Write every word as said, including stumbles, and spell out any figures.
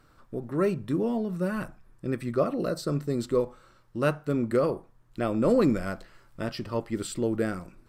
Well, great, do all of that. And if you got to let some things go, let them go. Now, knowing that, that should help you to slow down.